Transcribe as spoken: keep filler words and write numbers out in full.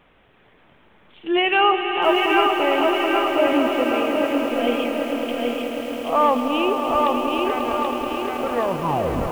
Little Oh, me? Oh, me?